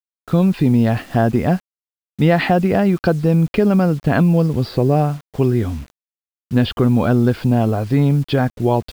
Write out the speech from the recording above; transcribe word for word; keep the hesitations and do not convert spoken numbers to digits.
كن في مياه هادئة. مياه هادئة يقدم كلمة التأمل والصلاة كل يوم. نشكر مؤلفنا العظيم جاك والت